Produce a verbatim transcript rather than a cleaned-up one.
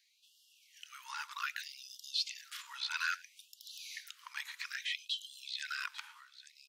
We will have an icon on this ten for Zenap. We'll make a connection to Zenap.